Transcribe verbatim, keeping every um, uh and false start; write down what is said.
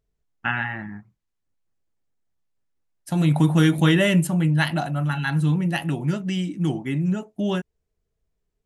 À, xong mình khuấy khuấy khuấy lên, xong mình lại đợi nó lăn lăn xuống, mình lại đổ nước đi, đổ cái nước cua